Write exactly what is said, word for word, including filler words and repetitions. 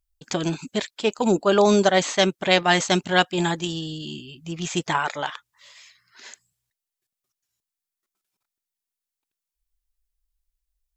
perché comunque Londra è sempre, vale sempre la pena di, di visitarla.